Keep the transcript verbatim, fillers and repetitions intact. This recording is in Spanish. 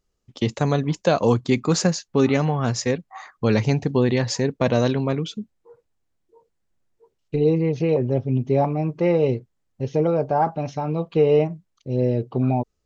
que está mal vista o qué cosas podríamos hacer o la gente podría hacer para darle un mal uso? Sí, sí, sí, definitivamente eso es lo que estaba pensando que eh, como